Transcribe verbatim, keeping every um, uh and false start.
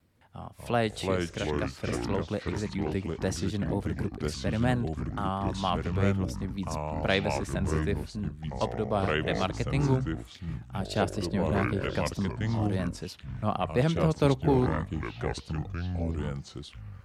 Uh, Fledge je zkrátka First Locally Executed Decision over Group Experiment a má to být vlastně víc privacy sensitive obdoba remarketingu a částečně od nějakých custom audiences. No a během tohoto roku